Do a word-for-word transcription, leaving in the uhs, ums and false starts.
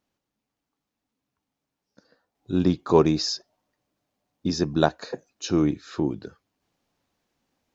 Licorice is a black chewy food.